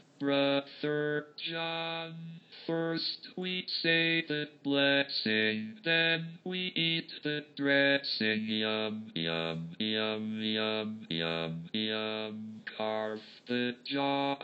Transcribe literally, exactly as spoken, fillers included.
Brother John, first we say the blessing, then we eat the dressing. Yum, yum, yum, yum, yum, yum. Carve the jaw